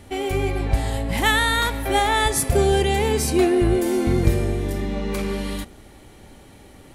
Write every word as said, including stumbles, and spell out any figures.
half as good as you.